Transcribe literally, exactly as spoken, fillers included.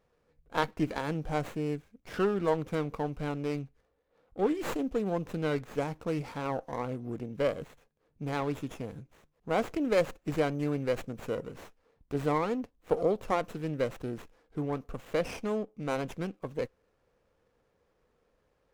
active and passive, true long-term compounding, or you simply want to know exactly how I would invest, now is your chance. Rask Invest is our new investment service, designed for all types of investors who want professional management of their